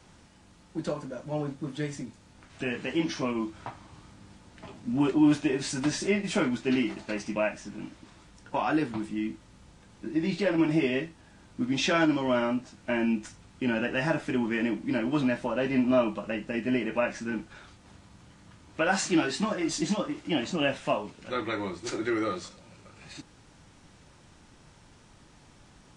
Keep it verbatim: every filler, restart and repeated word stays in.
We talked about one with, with J C. The the intro was the, so this intro was deleted basically by accident. But I live with you. These gentlemen here, we've been showing them around, and you know they, they had a fiddle with it, and it, you know it wasn't their fault. They didn't know, but they, they deleted it by accident. But that's you know it's not it's it's not you know it's not their fault. Don't blame us. Nothing to do with us.